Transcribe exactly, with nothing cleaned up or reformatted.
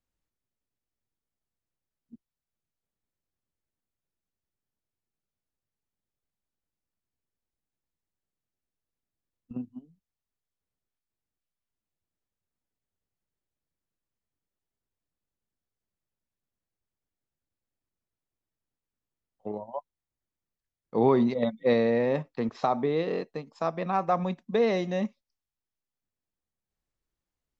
Uhum. Ó. Oi, é, é, tem que saber, tem que saber nadar muito bem, né?